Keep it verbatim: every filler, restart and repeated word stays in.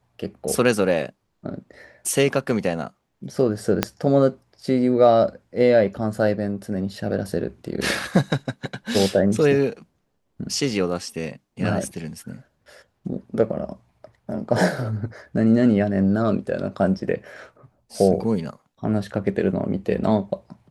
結構。それぞれうん、性格みたいな。そうです、そうです。友達が エーアイ 関西弁常に喋らせるっていう状態にして。そういう指示を出してうん、やらせはい。てるんですね。もうだから、なんか何々やねんな、みたいな感じで、こう、すごいな。話しかけてるのを見て、なんか、